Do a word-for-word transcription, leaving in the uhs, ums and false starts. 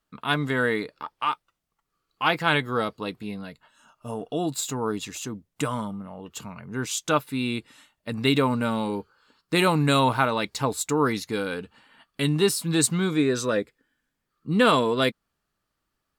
I'm very... I, I kind of grew up like being like, oh, old stories are so dumb and all the time. They're stuffy and they don't know... They don't know how to, like, tell stories good. And this this movie is like, no, like,